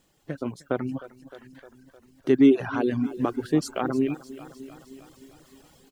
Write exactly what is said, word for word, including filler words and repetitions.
Ya sama sekarang mah. Jadi hal yang bagusnya sekarang ini